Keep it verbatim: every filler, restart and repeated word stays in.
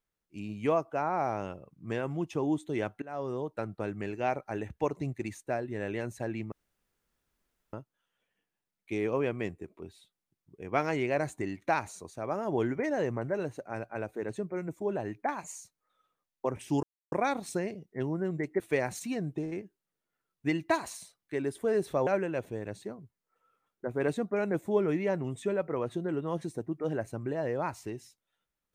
Y yo acá me da mucho gusto y aplaudo tanto al Melgar, al Sporting Cristal y a la Alianza Lima, ¿ah? Que obviamente, pues, eh, van a llegar hasta el T A S, o sea, van a volver a demandar a, a, a la Federación Peruana de Fútbol, al T A S, por zurrarse en un, un decreto fehaciente del T A S, que les fue desfavorable a la Federación. La Federación Peruana de Fútbol hoy día anunció la aprobación de los nuevos estatutos de la Asamblea de Bases,